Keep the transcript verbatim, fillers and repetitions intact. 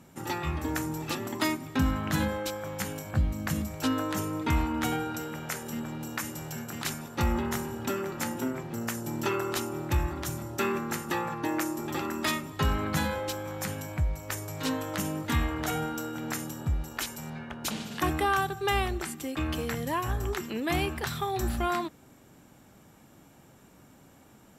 Stick it out and make a home from